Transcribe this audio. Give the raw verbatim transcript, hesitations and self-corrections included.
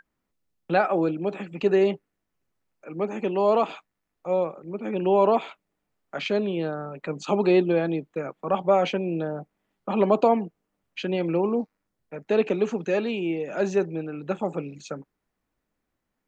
لا، والمضحك في كده ايه؟ المضحك اللي هو راح. اه، المضحك اللي هو راح عشان ي... كان صحابه جايين له يعني بتاع، فراح بقى عشان راح لمطعم عشان يعملوا له. فبالتالي كلفه بتالي ازيد من اللي دفعه في السما.